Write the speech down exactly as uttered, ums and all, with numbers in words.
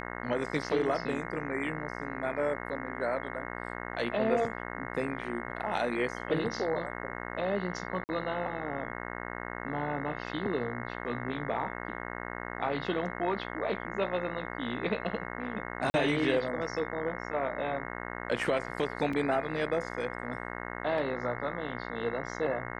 Mas assim, foi sim, lá sim. dentro mesmo, assim, nada planejado, né? Aí quando é... eu entendi. Ah, e esse foi muito boa. É, a gente se encontrou na, na, na fila, tipo, do embarque. Aí a gente olhou um pouco, tipo, ai, o que você tá fazendo aqui? Aí, aí a gente começou a conversar. É. Acho que se fosse combinado não ia dar certo, né? É, exatamente, não ia dar certo.